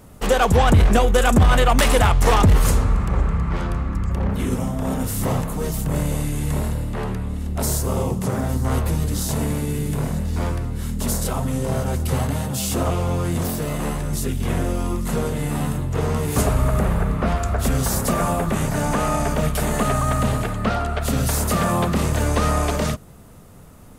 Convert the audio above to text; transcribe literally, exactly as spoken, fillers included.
That I want it, know that I'm on it, I'll make it, I promise. You don't wanna fuck with me. A slow burn like a disease. Just tell me that I can and show you things that you couldn't believe. Just tell me that I can. Just tell me that